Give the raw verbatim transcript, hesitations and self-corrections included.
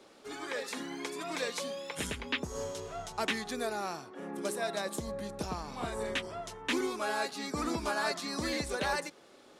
I be general, for my side I too bitter. Guru Malachi, Guru Malachi, we so daddy.